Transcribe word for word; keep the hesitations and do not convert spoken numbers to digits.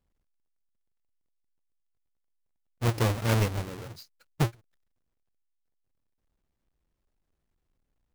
Betul, amin amin, Mas.